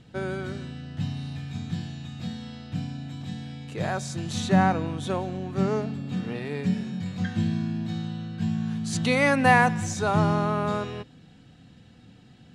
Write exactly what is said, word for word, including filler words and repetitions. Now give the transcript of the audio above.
casting shadows over red skin that the sun